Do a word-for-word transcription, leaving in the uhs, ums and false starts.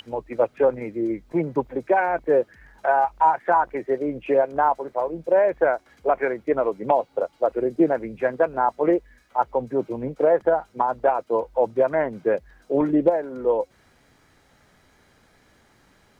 motivazioni di quintuplicate, uh, ah, sa che se vince a Napoli fa un'impresa, la Fiorentina lo dimostra, la Fiorentina vincendo a Napoli ha compiuto un'impresa, ma ha dato ovviamente un livello